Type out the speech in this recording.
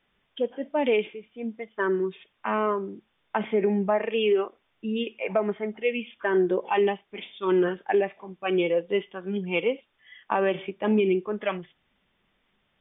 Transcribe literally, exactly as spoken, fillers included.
¿Qué te parece si empezamos a, um, hacer un barrido y eh, vamos a entrevistando a las personas, a las compañeras de estas mujeres, a ver si también encontramos